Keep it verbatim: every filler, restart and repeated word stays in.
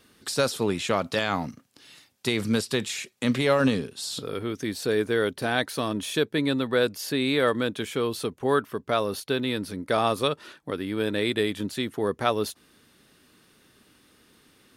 successfully shot down. Dave Mistich, N P R News. The Houthis say their attacks on shipping in the Red Sea are meant to show support for Palestinians in Gaza, where the U N aid agency for Palestine